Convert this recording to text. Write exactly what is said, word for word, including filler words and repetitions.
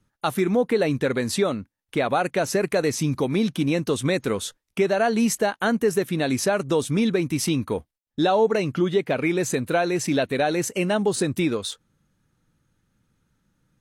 Afirmó que la intervención, que abarca cerca de cinco mil quinientos metros, quedará lista antes de finalizar dos mil veinticinco. La obra incluye carriles centrales y laterales en ambos sentidos,